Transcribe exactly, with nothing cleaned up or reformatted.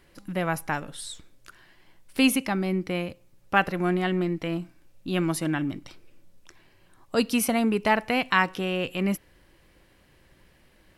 devastados, físicamente, patrimonialmente y emocionalmente. Hoy quisiera invitarte a que en este